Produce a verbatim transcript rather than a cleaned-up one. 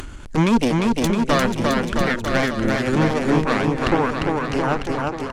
Immediately, immediately,